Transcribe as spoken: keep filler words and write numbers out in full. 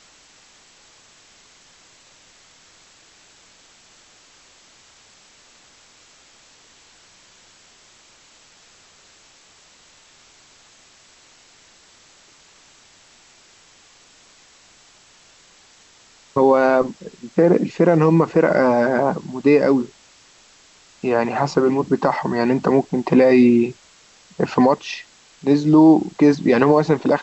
هو الفرق الفرق ان هم فرق آه، مودية قوي، يعني حسب المود بتاعهم. يعني انت ممكن تلاقي في ماتش نزلوا كسب، يعني هو مثلا في الاخر